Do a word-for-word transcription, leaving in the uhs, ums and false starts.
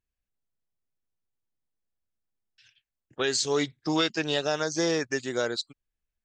Pues hoy tuve, tenía ganas de, de llegar a escuchar.